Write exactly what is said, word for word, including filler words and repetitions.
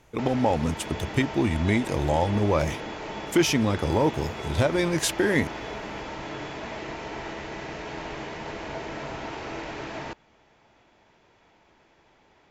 moments with the people you meet along the way. Fishing like a local is having an experience.